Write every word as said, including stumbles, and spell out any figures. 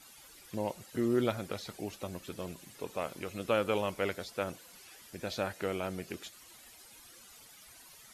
No kyllähän tässä kustannukset on, tota, jos nyt ajatellaan pelkästään mitä sähköön lämmitykset